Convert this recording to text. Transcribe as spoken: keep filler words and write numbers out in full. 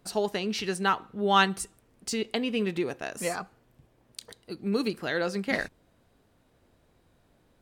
this whole thing. She does not want to anything to do with this. Yeah. Movie Claire doesn't care.